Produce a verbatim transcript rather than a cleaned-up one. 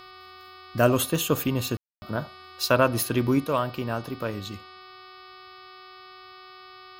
Dallo stesso fine settimana sarà distribuito anche in altri paesi.